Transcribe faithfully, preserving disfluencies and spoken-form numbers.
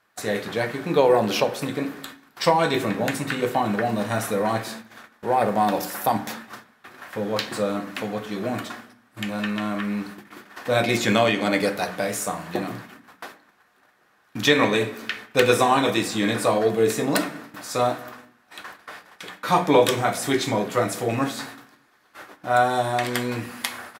jack, you can go around the shops and you can try different ones until you find the one that has the right right amount of thump for what uh, for what you want, and then um, then at least you know you're going to get that bass sound, you know. Generally, the design of these units are all very similar. So a couple of them have switch mode transformers. Um,